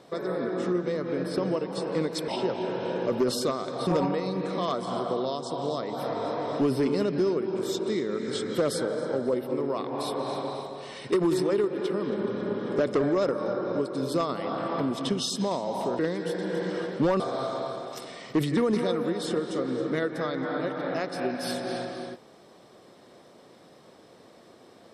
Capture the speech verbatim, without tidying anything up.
Weather and the crew may have been somewhat inexperienced of this size. One of the main causes of the loss of life was the inability to steer this vessel away from the rocks. It was later determined that the rudder was designed and was too small for experienced one. If you do any kind of research on maritime accidents,